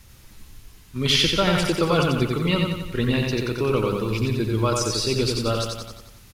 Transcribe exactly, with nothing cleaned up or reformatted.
Мы считаем, что это важный документ, принятия которого должны добиваться все государства.